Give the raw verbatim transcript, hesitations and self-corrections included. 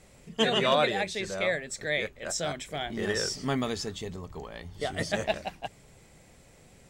No, people audience, get actually you know? scared. It's great. It's so much fun. Yes. It is. My mother said she had to look away. Yeah.